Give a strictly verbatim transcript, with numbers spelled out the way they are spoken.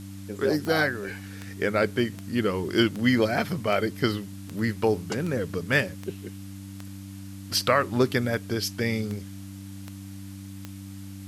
Exactly. And I think, you know, it, we laugh about it because we've both been there. But, man, start looking at this thing